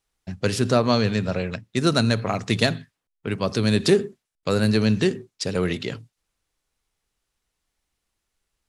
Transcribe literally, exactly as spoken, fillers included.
പരിശുദ്ധാത്മാവ് എന്നെ നിറയണേ. ഇത് തന്നെ പ്രാർത്ഥിക്കാൻ ഒരു പത്ത് മിനിറ്റ് പതിനഞ്ച് മിനിറ്റ് ചെലവഴിക്കുക.